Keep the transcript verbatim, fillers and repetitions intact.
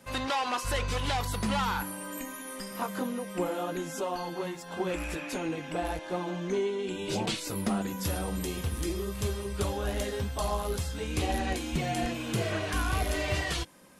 And all my sacred love supply. How come the world is always quick to turn it back on me? Won't somebody tell me? You can go ahead and fall asleep. Yeah, yeah, yeah.